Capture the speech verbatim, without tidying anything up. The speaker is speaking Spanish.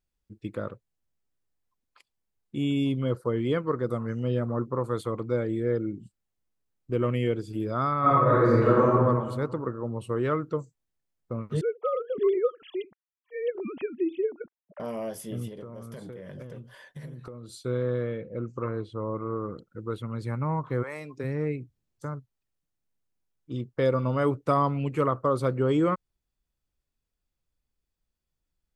practicar. Y me fue bien porque también me llamó el profesor de ahí del, de la universidad para que siguiera jugando baloncesto, porque como soy alto, entonces, Ah, sí, sí, eres bastante entonces, alto. en- entonces el profesor, el profesor me decía, no, que vente, hey, tal. Y, pero no me gustaban mucho las pausas. O sea, yo iba